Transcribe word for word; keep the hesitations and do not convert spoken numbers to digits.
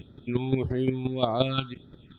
نوح وعاد